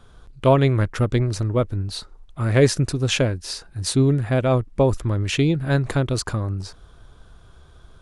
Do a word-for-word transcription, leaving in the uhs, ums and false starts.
Donning my trappings and weapons, I hastened to the sheds and soon had out both my machine and Kanta's cons.